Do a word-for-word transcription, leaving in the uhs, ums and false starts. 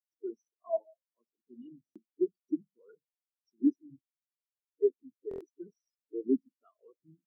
ist es auch aus Unternehmensbetrieb sinnvoll zu wissen, wer ist es, wer will sich da outen